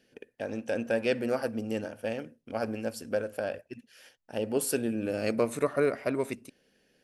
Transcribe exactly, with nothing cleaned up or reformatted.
يعني انت انت جايب من واحد مننا، فاهم، واحد من نفس البلد، فاكيد هيبص لل هيبقى في روح حلوه في التيم.